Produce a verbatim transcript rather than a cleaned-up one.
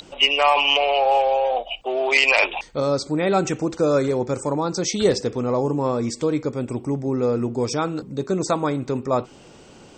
Dinamo cu Inel. Spuneai la început că e o performanță și este până la urmă istorică pentru clubul lugojan. De când nu s-a mai întâmplat?